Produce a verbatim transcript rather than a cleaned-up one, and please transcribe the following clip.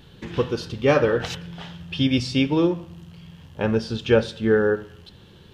put this together. P V C glue, and this is just your